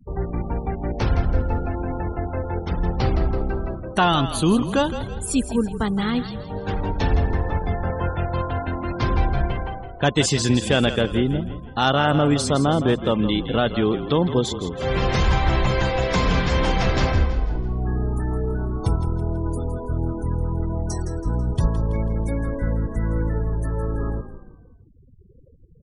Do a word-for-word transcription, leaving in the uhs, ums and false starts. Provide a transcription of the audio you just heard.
Tamsoroka sy volom-panahy. Ka tesezin'ny fianakaviana arahanao isan'andro eto amin'ny radio Don Bosco.